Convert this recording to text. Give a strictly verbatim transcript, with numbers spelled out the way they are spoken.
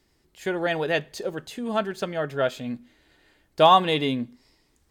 should have ran with, had t- over two hundred some yards rushing, dominating